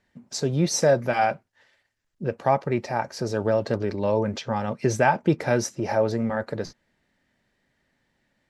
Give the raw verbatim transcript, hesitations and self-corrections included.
So you said that the property taxes are relatively low in Toronto. Is that because the housing market is